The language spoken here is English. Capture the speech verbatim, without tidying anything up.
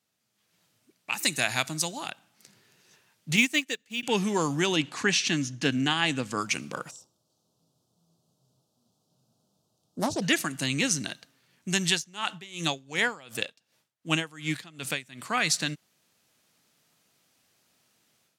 I think that happens a lot. Do you think that people who are really Christians deny the virgin birth? That's a different thing, isn't it? Than just not being aware of it whenever you come to faith in Christ. And